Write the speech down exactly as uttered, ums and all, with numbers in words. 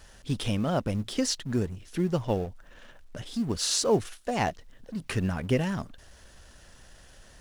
He came up and kissed Goody through the hole, but he was so fat that he could not get out.